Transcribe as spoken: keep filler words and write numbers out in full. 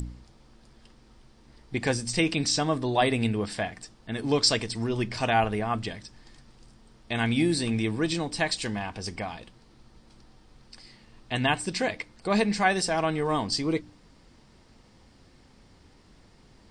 because it's taking some of the lighting into effect, and it looks like it's really cut out of the object. And I'm using the original texture map as a guide. And that's the trick. Go ahead and try this out on your own. See what it